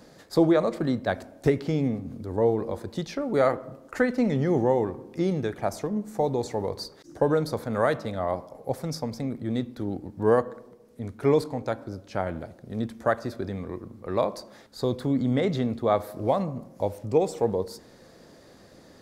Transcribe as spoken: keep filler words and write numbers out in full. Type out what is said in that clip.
So we are not really like taking the role of a teacher, we are creating a new role in the classroom for those robots. Problems of handwriting are often something you need to work in close contact with the child. Like you need to practice with him a lot. So to imagine to have one of those robots